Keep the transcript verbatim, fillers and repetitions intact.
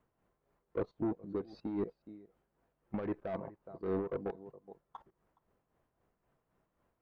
послу Гарсия Моритану за его работу.